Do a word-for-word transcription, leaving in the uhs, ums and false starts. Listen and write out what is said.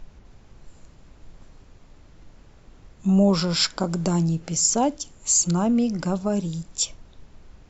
можешь когда не писать с нами говорить